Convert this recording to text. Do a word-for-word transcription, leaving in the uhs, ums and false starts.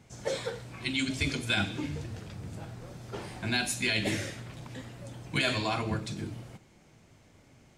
and you would think of them. And that's the idea. We have a lot of work to do.